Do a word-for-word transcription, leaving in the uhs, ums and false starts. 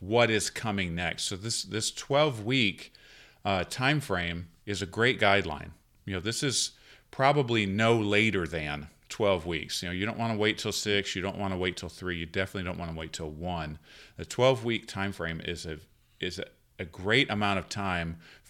what is coming next. So this this twelve-week uh, time frame is a great guideline. You know, this is probably no later than twelve weeks. You know, you don't want to wait till six. You don't want to wait till three. You definitely don't want to wait till one. The twelve-week time frame is a is a, a great amount of time